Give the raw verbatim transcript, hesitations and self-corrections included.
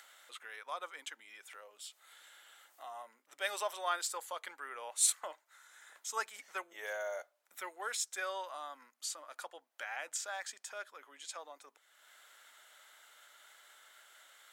was great. A lot of intermediate throws. Um, the Bengals' offensive line is still fucking brutal. So, so like the yeah, there were still um some a couple bad sacks he took. Like we just held on to the.